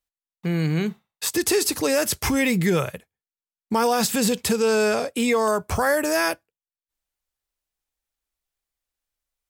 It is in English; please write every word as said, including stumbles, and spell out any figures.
Mm-hmm. Statistically, that's pretty good. My last visit to the E R prior to that,